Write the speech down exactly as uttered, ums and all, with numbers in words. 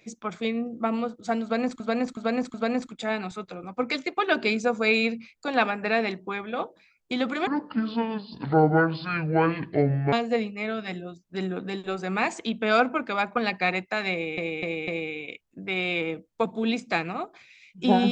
pues por fin vamos, o sea, nos van a, escu- van a, escu- van a, escu- van a escuchar a nosotros, ¿no? Porque el tipo lo que hizo fue ir con la bandera del pueblo y lo primero que hizo es robarse igual o más de dinero de los, de, lo- de los demás y peor porque va con la careta de, de, de populista, ¿no? Y